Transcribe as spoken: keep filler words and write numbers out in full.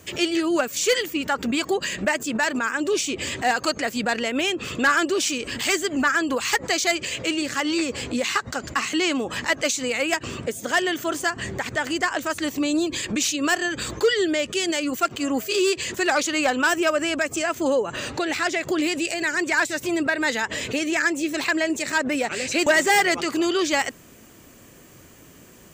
اللي هو فشل في تطبيقه باعتبار ما عندوش كتله في برلمان، ما عندوش حزب، ما عنده حتى شيء اللي يخليه يحقق احلامه التشريعيه. استغل الفرصه تحت غطاء الفصل الثمانين باش يمرر كل ما كان يفكر فيه في العشريه الماضيه، وذا باعترافه هو. كل حاجه يقول هذه انا عندي عشر سنين نبرمجها، هذه عندي في الحمله الانتخابيه، وزاره التكنولوجيا